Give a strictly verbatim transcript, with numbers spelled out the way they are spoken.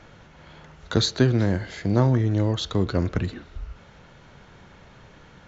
костырная финал юниорского гран при